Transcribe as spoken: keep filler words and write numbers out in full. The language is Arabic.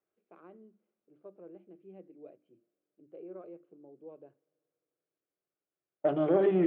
عن الفترة اللي احنا فيها دلوقتي. انت ايه رأيك في الموضوع ده؟ انا رأيي